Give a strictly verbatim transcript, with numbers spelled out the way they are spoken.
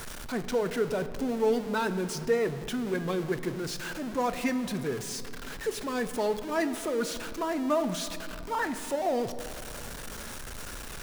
I tortured that poor old man that's dead, too, in my wickedness, and brought him to this. It's my fault, mine first, mine most, my fault.